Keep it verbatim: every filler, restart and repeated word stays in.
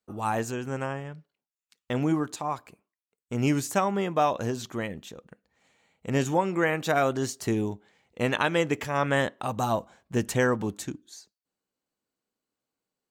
wiser than I am. And we were talking. And he was telling me about his grandchildren. And his one grandchild is two. And I made the comment about the terrible twos.